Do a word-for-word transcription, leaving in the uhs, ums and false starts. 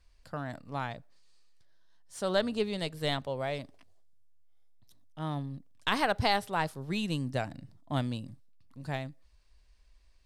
current life. So let me give you an example, right? Um, I had a past life reading done on me, okay?